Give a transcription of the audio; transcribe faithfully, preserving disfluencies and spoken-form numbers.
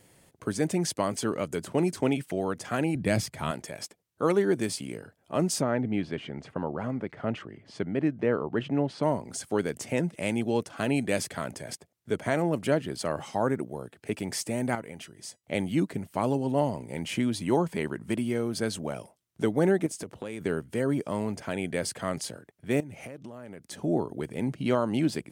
Presenting sponsor of the twenty twenty-four Tiny Desk Contest. Earlier this year, unsigned musicians from around the country submitted their original songs for the tenth annual Tiny Desk Contest. The panel of judges are hard at work picking standout entries, and you can follow along and choose your favorite videos as well. The winner gets to play their very own Tiny Desk concert, then headline a tour with N P R Music